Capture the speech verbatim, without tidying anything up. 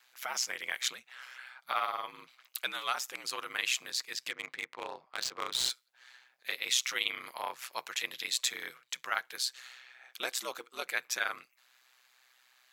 fascinating, actually. Um, and the last thing is automation is, is giving people, I suppose, a, a stream of opportunities to, to practice. Let's look at, look at um,